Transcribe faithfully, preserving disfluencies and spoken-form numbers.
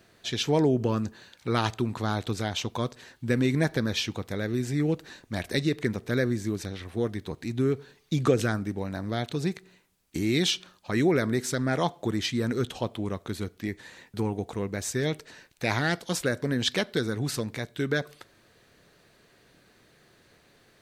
És valóban látunk változásokat, de még ne temessük a televíziót, mert egyébként a televíziózásra fordított idő igazándiból nem változik, és ha jól emlékszem, már akkor is ilyen öt-hat óra közötti dolgokról beszélt, tehát azt lehet mondani, hogy kétezer-huszonkettőben